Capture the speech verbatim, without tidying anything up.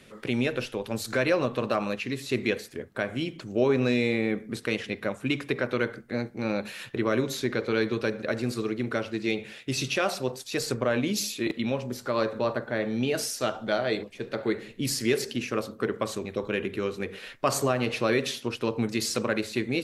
приметы, что вот он сгорел, Нотр-Дам, и начались все бедствия. Ковид, войны, бесконечные конфликты, которые, революции, которые идут один за другим каждый день. И сейчас вот все собрались, и, может быть, сказала, это была такая месса, да, и вообще такой и светский, еще раз говорю, посыл, не только религиозный, послание человечеству, что вот мы здесь собрались все вместе,